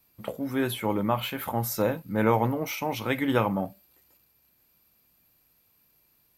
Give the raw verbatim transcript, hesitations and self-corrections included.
Trouvés sur le marché français mais leur nom change régulièrement.